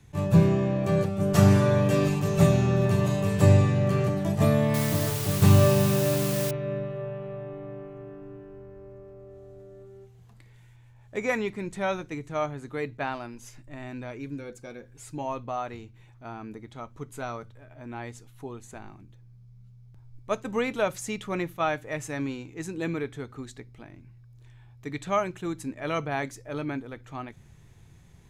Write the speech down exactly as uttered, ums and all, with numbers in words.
Again, you can tell that the guitar has a great balance, and uh, even though it's got a small body, um, the guitar puts out a, a nice full sound. But the Breedlove C twenty-five S M E isn't limited to acoustic playing. The guitar includes an L R Baggs Element electronic.